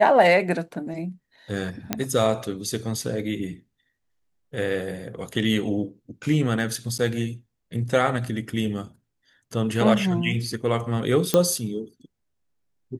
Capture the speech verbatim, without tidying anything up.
alegra também. É, exato. Você consegue é, aquele o, o clima, né? Você consegue entrar naquele clima. Então, de Uhum. relaxamento, você coloca uma. Eu sou assim.